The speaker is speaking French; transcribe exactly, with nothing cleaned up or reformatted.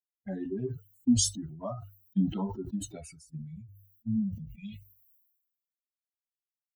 un élève, fils du roi, qui donc le fils d'assassiné, ou